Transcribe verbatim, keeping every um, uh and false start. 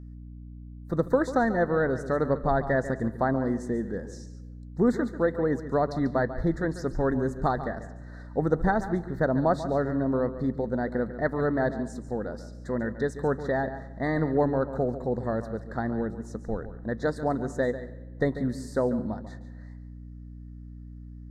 For the first time ever at the start of a podcast, I can finally say this. Blue Shirts Breakaway is brought to you by patrons supporting this podcast. Over the past week, we've had a much larger number of people than I could have ever imagined support us, join our Discord chat, and warm our cold, cold hearts with kind words and support. And I just wanted to say thank you so much.